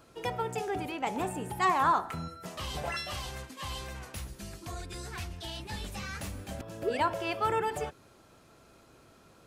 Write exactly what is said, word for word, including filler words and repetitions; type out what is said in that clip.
핑크퐁 친구들을 만날 수 있어요. 이렇게 뽀로로 친